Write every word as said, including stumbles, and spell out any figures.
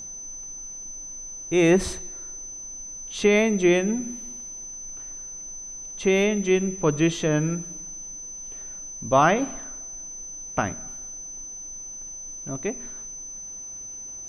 is change in change in position by time. Okay,